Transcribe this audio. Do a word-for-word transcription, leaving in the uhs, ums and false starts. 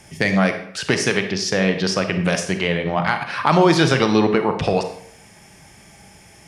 anything like specific to say, just like investigating? Well, I, I'm always just like a little bit repulsed